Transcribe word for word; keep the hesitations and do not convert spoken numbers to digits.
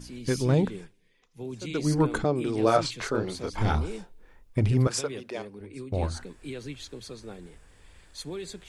At length, he said that we were come to the last turn of the path, and he must set me down once more.